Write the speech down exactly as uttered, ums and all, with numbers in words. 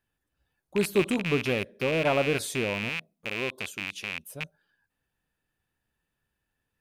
Questo turbogetto era la versione, prodotta su licenza,